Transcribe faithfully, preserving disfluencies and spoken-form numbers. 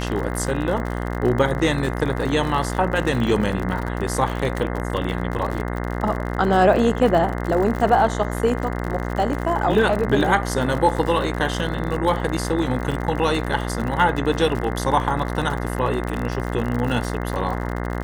امشي واتسلى، وبعدين الثلاث ايام مع اصحابي، بعدين يومين مع اهلي. صح هيك الافضل يعني برايك؟ اه انا رايي كده. لو انت بقى شخصيتك مختلفه او لا حابب بالعكس انا باخذ رايك عشان انه الواحد يسويه، ممكن يكون رايك احسن وعادي بجربه. بصراحه انا اقتنعت في رايك انه شفته انه مناسب صراحه.